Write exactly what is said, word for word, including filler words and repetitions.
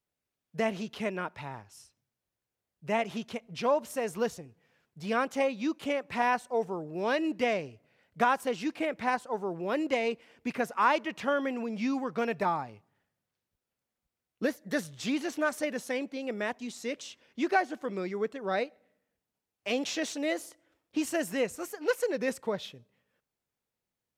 that he cannot pass. That he can't. Job says, listen, Deontay, you can't pass over one day. God says you can't pass over one day because I determined when you were going to die. Listen, does Jesus not say the same thing in Matthew six? You guys are familiar with it, right? Anxiousness. He says this. Listen, listen to this question.